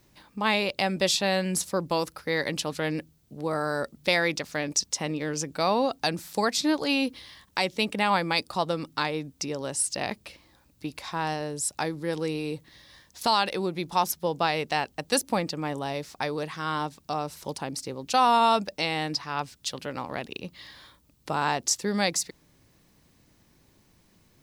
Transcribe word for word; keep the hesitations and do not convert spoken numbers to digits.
My ambitions for both career and children were very different ten years ago. Unfortunately, I think now I might call them idealistic because I really thought it would be possible by that at this point in my life, I would have a full-time stable job and have children already. But through my experience,